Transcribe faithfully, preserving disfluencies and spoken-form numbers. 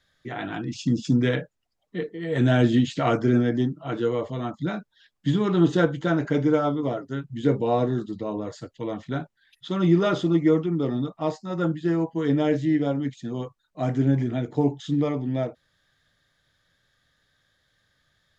Yani hani işin içinde e, e, enerji işte adrenalin acaba falan filan. Bizim orada mesela bir tane Kadir abi vardı. Bize bağırırdı dağlarsak falan filan. Sonra yıllar sonra gördüm ben onu. Aslında adam bize yok o enerjiyi vermek için o adrenalin hani korksunlar bunlar